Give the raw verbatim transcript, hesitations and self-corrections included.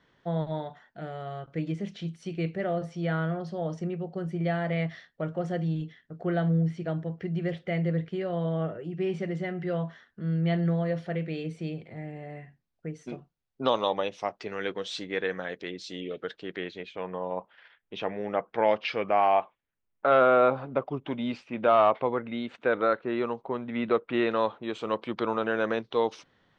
eh, per gli esercizi che però sia, non lo so, se mi può consigliare qualcosa di con la musica un po' più divertente, perché io i pesi, ad esempio, mh, mi annoio a fare i pesi, eh, N- questo. No, no, ma infatti non le consiglierei mai i pesi io, perché i pesi sono, diciamo, un approccio da, eh, da culturisti, da powerlifter che io non condivido appieno. Io sono più per un allenamento